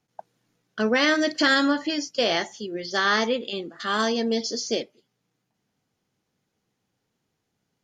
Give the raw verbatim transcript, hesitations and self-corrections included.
Around the time of his death, he resided in Byhalia, Mississippi.